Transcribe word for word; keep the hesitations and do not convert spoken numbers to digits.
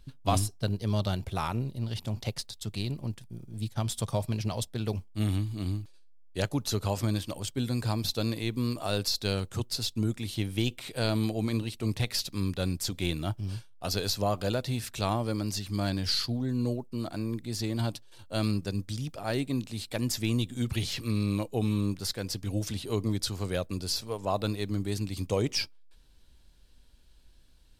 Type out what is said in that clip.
War es mhm. dann immer dein Plan, in Richtung Text zu gehen und wie kam es zur kaufmännischen Ausbildung? Mhm, mh. Ja gut, zur kaufmännischen Ausbildung kam es dann eben als der kürzestmögliche Weg, ähm, um in Richtung Text ähm, dann zu gehen. Ne? Mhm. Also es war relativ klar, wenn man sich meine Schulnoten angesehen hat, ähm, dann blieb eigentlich ganz wenig übrig, ähm, um das Ganze beruflich irgendwie zu verwerten. Das war dann eben im Wesentlichen Deutsch.